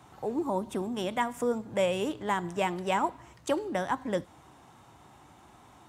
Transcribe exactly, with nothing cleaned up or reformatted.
ủng hộ chủ nghĩa đa phương để làm dàn giáo, chống đỡ áp lực.